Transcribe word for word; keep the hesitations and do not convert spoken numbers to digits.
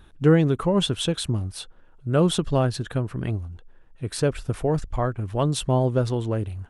During the course of six months, no supplies had come from England, except the fourth part of one small vessel's lading.